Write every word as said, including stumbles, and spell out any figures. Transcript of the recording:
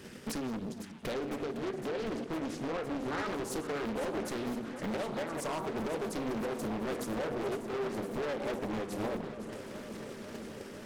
team, okay? Because this game is pretty smart. These linemen will sit there and double team, and they'll bounce off of the double team and go to the next level if there is a threat at the next level.